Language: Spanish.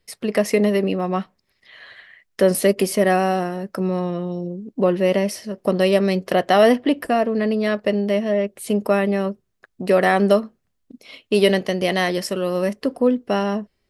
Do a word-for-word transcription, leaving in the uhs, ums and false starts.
explicaciones de mi mamá. Entonces quisiera como volver a eso. Cuando ella me trataba de explicar, una niña pendeja de cinco años llorando y yo no entendía nada, yo solo, es tu culpa.